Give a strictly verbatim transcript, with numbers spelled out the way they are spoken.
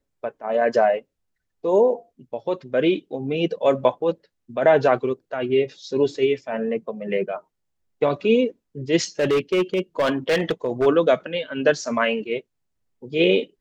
बताया जाए तो बहुत बड़ी उम्मीद और बहुत बड़ा जागरूकता ये शुरू से ही फैलने को मिलेगा। क्योंकि जिस तरीके के कंटेंट को वो लोग अपने अंदर समाएंगे, ये